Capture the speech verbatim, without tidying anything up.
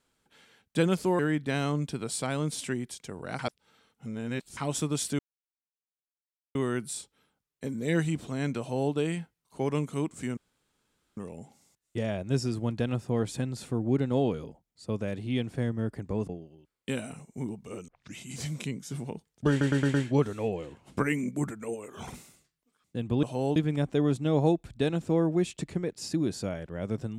Denethor carried down to the silent streets to Rath, and then it's House of the Stewards, and there he planned to hold a quote-unquote funeral. Yeah, and this is when Denethor sends for wood and oil, so that he and Faramir can both hold. Yeah, we will burn the heathen kings of old. Bring, bring, bring wood and oil. Bring wood and oil. And believing that there was no hope, Denethor wished to commit suicide rather than